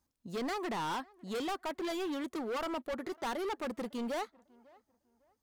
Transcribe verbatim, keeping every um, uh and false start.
என்னங்கடா எல்லா கட்டிலையும் இழுத்து ஓரமா போட்டுட்டு தரையில படுத்திருக்கீங்க?